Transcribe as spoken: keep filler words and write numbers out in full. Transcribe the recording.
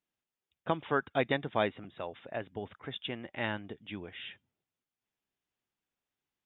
Comfort identifies himself as both Christian and Jewish.